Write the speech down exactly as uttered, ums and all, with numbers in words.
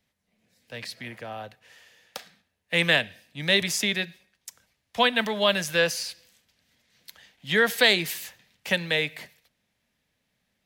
Thanks be to God. Amen. You may be seated. Point number one is this. Your faith can make